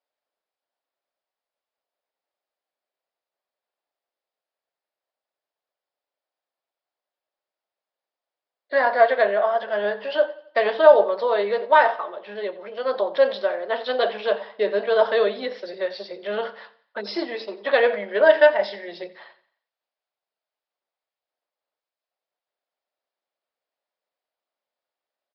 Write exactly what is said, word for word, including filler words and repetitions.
对啊，对啊，就感觉啊，就感觉就是感觉，虽然我们作为一个外行嘛，就是也不是真的懂政治的人，但是真的就是也能觉得很有意思，这些事情就是很戏剧性，就感觉比娱乐圈还戏剧性。